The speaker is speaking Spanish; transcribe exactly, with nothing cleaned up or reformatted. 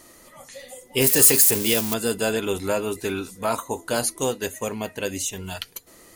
Este se extendía más allá de los lados del bajo casco de forma tradicional.